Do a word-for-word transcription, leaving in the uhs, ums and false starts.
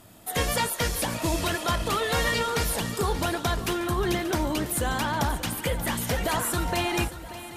Scâța, scâța, cu bărbatul Lulănuța, cu bărbatul Lulănuța. Scâța, scâța, sunt peric.